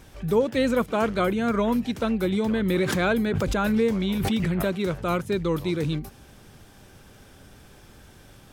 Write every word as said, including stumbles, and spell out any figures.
दो तेज रफ्तार गाड़ियां रोम की तंग गलियों में मेरे ख्याल में पचानवे मील फी घंटा की रफ्तार से दौड़ती रहीं।